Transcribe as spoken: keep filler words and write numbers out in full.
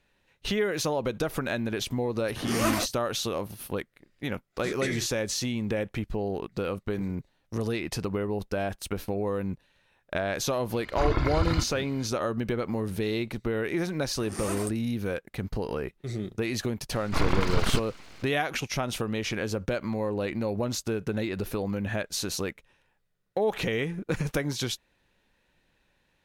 Here it's a little bit different in that it's more that he starts sort of like, you know, like like you said, seeing dead people that have been related to the werewolf deaths before, and uh, sort of like all warning signs that are maybe a bit more vague, where he doesn't necessarily believe it completely mm-hmm. that he's going to turn to a werewolf. So the actual transformation is a bit more like, no, once the, the night of the full moon hits, it's like, okay, things just